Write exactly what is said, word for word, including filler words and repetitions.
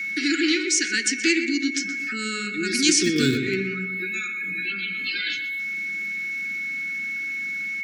Вернемся, а теперь будут э, огни святого Вельма.